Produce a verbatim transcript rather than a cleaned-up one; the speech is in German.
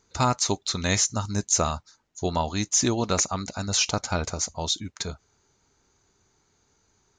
Das Ehepaar zog zunächst nach Nizza, wo Maurizio das Amt eines Statthalters ausübte.